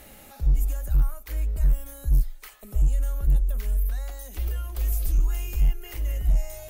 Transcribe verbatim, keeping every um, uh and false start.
These girls are all fake diamonds, and now you know I got the real thing. You know it's two a.m. in L A.